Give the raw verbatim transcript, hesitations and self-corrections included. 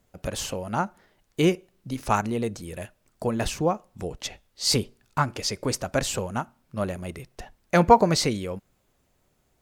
persona e di fargliele dire con la sua voce. Sì, anche se questa persona non le ha mai dette. È un po' come se io